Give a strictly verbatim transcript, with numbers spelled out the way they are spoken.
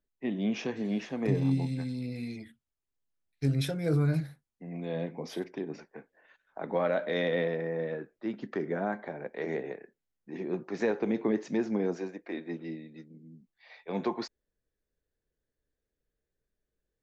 Relincha, relincha mesmo, cara. E relincha mesmo, né? É, com certeza, cara. Agora, é, tem que pegar, cara. É, eu, pois é, eu também cometo esse mesmo erro, às vezes, de, de- de- de- eu não tô